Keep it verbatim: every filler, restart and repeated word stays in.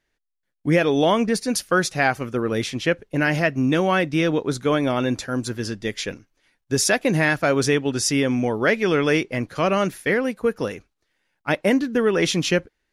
We had a long-distance first half of the relationship, and I had no idea what was going on in terms of his addiction. The second half, I was able to see him more regularly and caught on fairly quickly. I ended the relationship